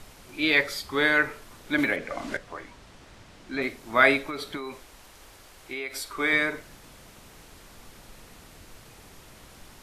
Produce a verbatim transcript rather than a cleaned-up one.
ax square, let me write down that for you. Like y equals to ax square